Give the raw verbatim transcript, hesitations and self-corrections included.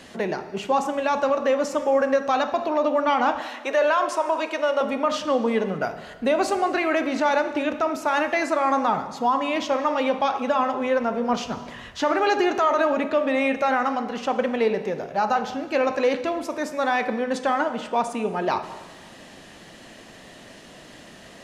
വിശ്വാസമില്ലാത്തവർ ദേവസ്വം ബോർഡിന്റെ തലപ്പത്തുള്ളത് കൊണ്ടാണ് ഇതെല്ലാം സംഭവിക്കുന്നതെന്ന് വിമർശനവും ഉയരുന്നുണ്ട്. ദേവസ്വം മന്ത്രിയുടെ വിചാരം തീർത്ഥം സാനിറ്റൈസർ ആണെന്നാണ്. സ്വാമിയെ ശരണമയ്യപ്പ, ഇതാണ് ഉയരുന്ന വിമർശനം. ശബരിമല തീർത്ഥാടന ഒരുക്കം വിലയിരുത്താനാണ് മന്ത്രി ശബരിമലയിലെത്തിയത്. രാധാകൃഷ്ണൻ കേരളത്തിലെ ഏറ്റവും സത്യസന്ധനായ കമ്മ്യൂണിസ്റ്റാണ്, വിശ്വാസിയുമല്ല.